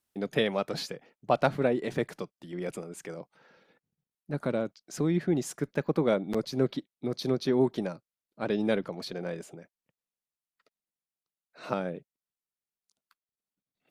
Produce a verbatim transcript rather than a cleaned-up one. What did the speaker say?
のテーマとして、バタフライエフェクトっていうやつなんですけど、だからそういうふうに救ったことが後々、後々大きなあれになるかもしれないですね。はい。